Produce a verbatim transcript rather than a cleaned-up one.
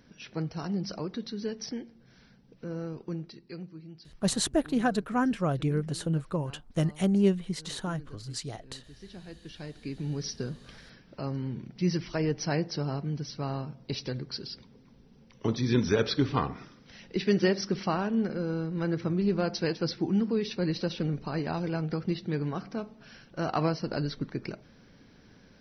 spontan ins Auto zu setzen uh, und irgendwo hinzufahren. I suspect he had a grander idea of the Son of God than any of his disciples as yet. Sicherheit Bescheid geben musste. Um, diese freie Zeit zu haben, das war echter Luxus. Und Sie sind selbst gefahren? Ich bin selbst gefahren. Uh, meine Familie war zwar etwas beunruhigt, weil ich das schon ein paar Jahre lang doch nicht mehr gemacht habe, uh, aber es hat alles gut geklappt.